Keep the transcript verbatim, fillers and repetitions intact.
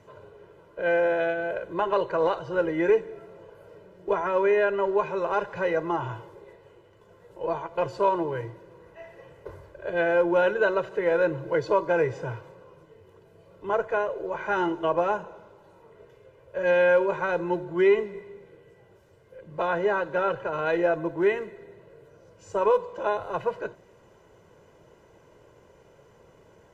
maqalka la sida la yiri waxa weeyaan wax la arkaya maaha wax qarsoon weey waalida laftigeedan way soo galaysaa marka waxaan qabaa waxa mugween baahiyaha gaarka ah ayaa mugween sababta afafka